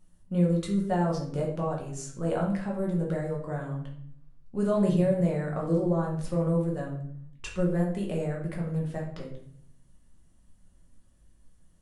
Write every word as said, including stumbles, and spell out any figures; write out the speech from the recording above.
Nearly two thousand dead bodies lay uncovered in the burial ground, with only here and there a little lime thrown over them to prevent the air becoming infected.